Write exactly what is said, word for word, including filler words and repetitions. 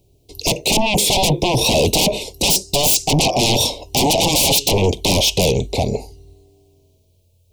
erkennen viele Buchhalter, dass das aber auch eine Erleichterung darstellen kann.